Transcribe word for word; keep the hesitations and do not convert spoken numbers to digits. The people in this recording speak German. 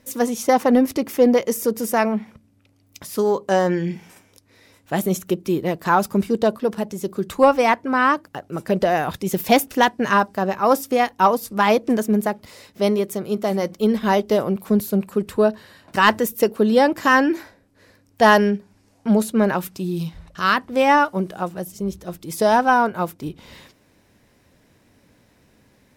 Was ich sehr vernünftig finde, ist sozusagen so, ähm, ich weiß nicht, es gibt die, der Chaos Computer Club hat diese Kulturwertmark. Man könnte auch diese Festplattenabgabe auswer- ausweiten, dass man sagt, wenn jetzt im Internet Inhalte und Kunst und Kultur gratis zirkulieren kann, dann muss man auf die Hardware und auf, weiß ich nicht, auf die Server und auf die